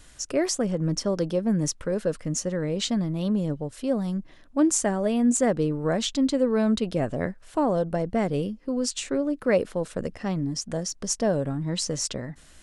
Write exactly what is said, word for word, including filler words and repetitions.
Scarcely had Matilda given this proof of consideration and amiable feeling when Sally and Zebby rushed into the room together, followed by Betty, who was truly grateful for the kindness thus bestowed on her sister.